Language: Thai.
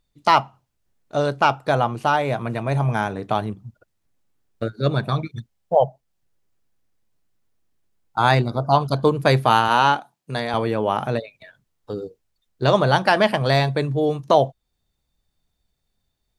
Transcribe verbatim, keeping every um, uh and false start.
ตับเออตับกับลำไส้อ่ะมันยังไม่ทำงานเลยตอนที่เออก็เหมือนต้องอยู่ในระบบใช่แล้วก็ต้องกระตุ้นไฟฟ้าในอวัยวะอะไรอย่างเงี้ยเออแล้วก็เหมือนร่างกายไม่แข็งแรงเป็นภูมิตก